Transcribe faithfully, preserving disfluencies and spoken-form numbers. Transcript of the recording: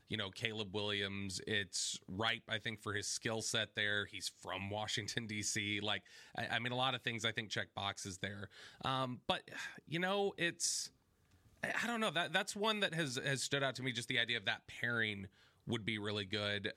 you know, Caleb Williams. It's ripe, I think, for his skill set there. He's from Washington, D C. Like, I, I mean, a lot of things I think check boxes there. Um, but, you know, it's, I don't know. That That's one that has, has stood out to me, just the idea of that pairing would be really good.